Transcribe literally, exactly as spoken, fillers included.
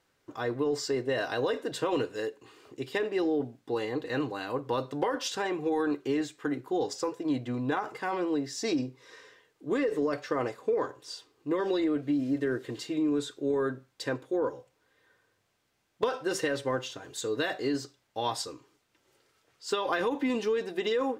I will say that. I like the tone of it. It can be a little bland and loud, but the march time horn is pretty cool. Something you do not commonly see with electronic horns. Normally it would be either continuous or temporal. But this has march time, so that is awesome. So I hope you enjoyed the video.